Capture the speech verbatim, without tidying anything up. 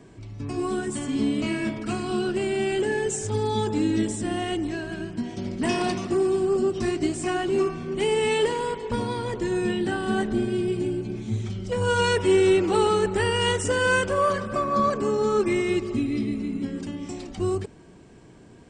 Voici le corps et le sang du Seigneur, la coupe du salut et le pain de la vie. Dieu d'immortel se donne en nourriture.